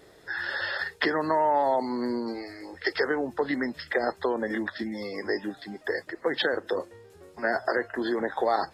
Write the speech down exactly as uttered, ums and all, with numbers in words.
che non ho mh, che, che avevo un po' dimenticato negli ultimi negli ultimi tempi. Poi certo una reclusione qua